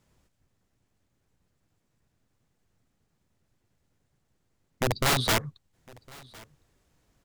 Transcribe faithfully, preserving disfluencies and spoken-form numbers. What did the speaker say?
بتهزر.